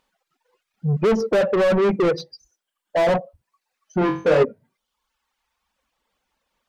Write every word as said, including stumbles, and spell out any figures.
This pepperoni tastes of suicide.